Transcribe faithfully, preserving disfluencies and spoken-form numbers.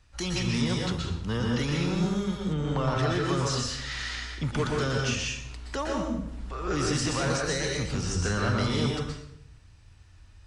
atendimento, né, tem uma relevância importante. Então, existem várias técnicas de treinamento,